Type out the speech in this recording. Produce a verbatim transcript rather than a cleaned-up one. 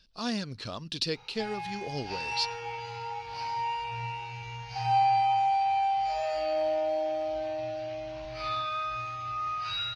I am come to take care of you always.